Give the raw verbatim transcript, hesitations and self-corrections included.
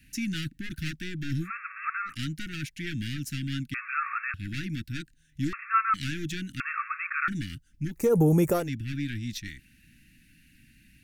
નાગપુર ખાતે બહુવિધ આંતરરાષ્ટ્રીય માલ સામાન કેન્દ્ર હવાઈ મથક યોજનાના આયોજન અને અમલીકરણમાં મુખ્ય ભૂમિકા નિભાવી રહી છે.